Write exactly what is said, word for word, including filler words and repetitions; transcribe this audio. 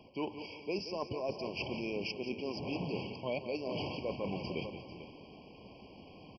Tu, laisse un peu, attends, je connais, je connais bien ce build. Ouais. Là, il y a un truc qui va pas, mon poulet.